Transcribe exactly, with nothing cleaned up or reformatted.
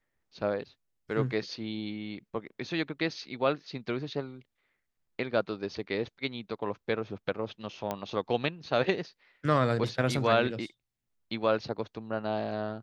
¿sabes? Pero Hmm. que si... Porque eso yo creo que es igual si introduces el, el gato desde que es pequeñito con los perros y los perros no son, no se lo comen, ¿sabes? No, los, mis Pues perros son igual, i- tranquilos. igual se acostumbran a,